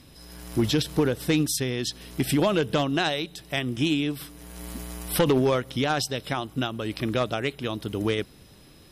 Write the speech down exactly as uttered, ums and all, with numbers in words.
We just put a thing says, if you want to donate and give for the work, here's the account number. You can go directly onto the web.